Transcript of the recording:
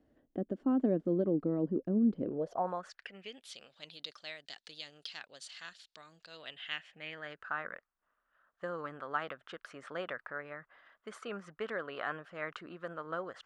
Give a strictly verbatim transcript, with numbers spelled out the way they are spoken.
that the father of the little girl who owned him was almost convincing when he declared that the young cat was half Bronco and half Malay pirate, though in the light of Gypsy's later career, this seems bitterly unfair to even the lowest